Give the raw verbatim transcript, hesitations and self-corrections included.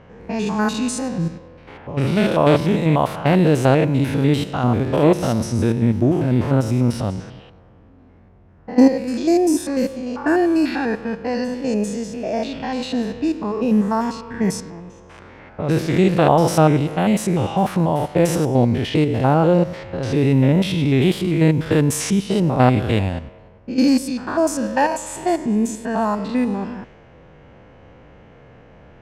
Und ihm auf eine Seite niedrig am bedeutsamsten Boden passieren kann. Begins with the only hope of better things is the education of people in vast Christmas. Es beginnt der Aussage, die einzige Hoffnung auf Besserung besteht darin, dass wir den Menschen die richtigen Prinzipien beibringen. It is because of that sentence that I do not